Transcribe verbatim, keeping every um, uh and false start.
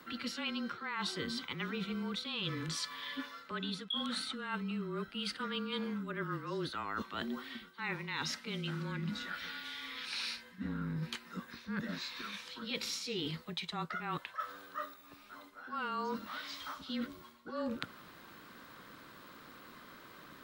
because signing Crassus and everything will change. But he's supposed to have new rookies coming in, whatever those are, but I haven't asked anyone. Hmm. Let's see what to talk about. Well, he will...